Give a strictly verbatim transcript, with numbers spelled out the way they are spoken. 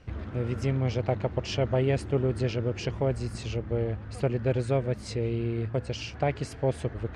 Widzimy, że taka potrzeba jest u ludzi, żeby przychodzić, żeby solidaryzować się i chociaż w taki sposób